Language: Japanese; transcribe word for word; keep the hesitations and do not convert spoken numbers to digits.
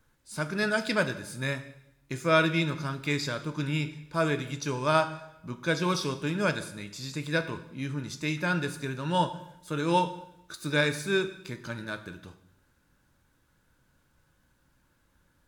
昨年の秋までですね、エフアールビー の関係者、特にパウエル議長は、物価上昇というのはですね、一時的だというふうにしていたんですけれども、それを覆す結果になっていると。